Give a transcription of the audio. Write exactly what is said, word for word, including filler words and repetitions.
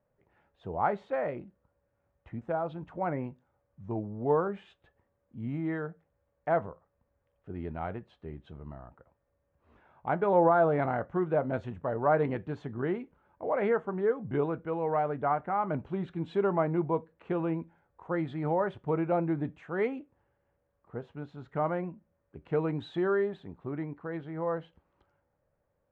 So I say two thousand twenty, the worst year ever for the United States of America. I'm Bill O'Reilly, and I approve that message by writing at Disagree. I want to hear from you, Bill at Bill O'Reilly dot com, and please consider my new book, Killing Crazy Horse. Put it under the tree. Christmas is coming. The Killing series, including Crazy Horse.